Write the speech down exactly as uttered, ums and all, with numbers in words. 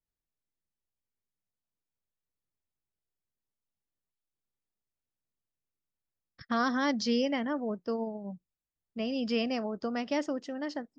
हाँ हाँ, जेन है ना वो तो। नहीं नहीं, जेन है वो तो। मैं क्या सोच रही हूँ ना,